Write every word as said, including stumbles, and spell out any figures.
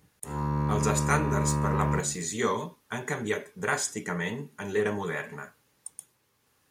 Els estàndards per la precisió han canviat dràsticament en l'era moderna.